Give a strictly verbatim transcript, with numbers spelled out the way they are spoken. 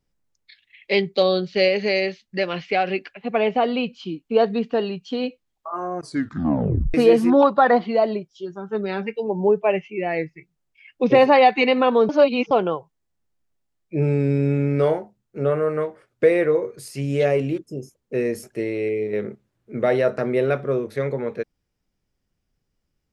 Entonces es demasiado rica. Se parece al lichi. ¿Sí has visto el lichi? Ah, sí, claro. Sí, Ese es sí, muy parecida al lichi. O sea, se me hace como muy parecida a ese. ¿Ustedes ese- allá tienen mamonzoso o no? mm, no, no, no, no, pero sí hay lichis. Este, vaya, también la producción, como te